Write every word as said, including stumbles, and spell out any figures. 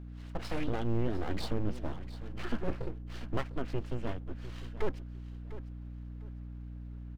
Planieren, ein schönes Wort. Macht man viel zu selten. Gut.